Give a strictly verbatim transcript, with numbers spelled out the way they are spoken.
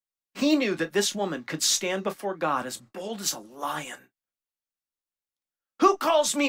He knew that this woman could stand before God as bold as a lion. Who calls me